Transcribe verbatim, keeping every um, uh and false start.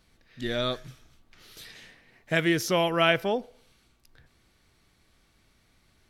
Yep. Heavy assault rifle.